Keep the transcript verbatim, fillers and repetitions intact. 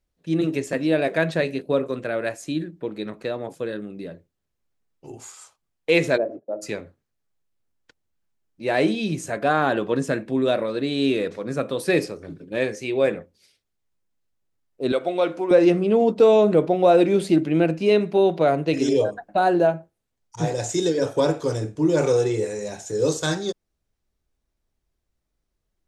tienen que salir a la cancha, hay que jugar contra Brasil porque nos quedamos fuera del Mundial. Uf. Esa es la situación. Y ahí sacalo, pones al Pulga Rodríguez, pones a todos esos, ¿entendés? Sí, bueno. Eh, lo pongo al Pulga diez minutos, lo pongo a Driussi el primer tiempo, para antes que le den la espalda. A Brasil le voy a jugar con el Pulga Rodríguez de hace dos años.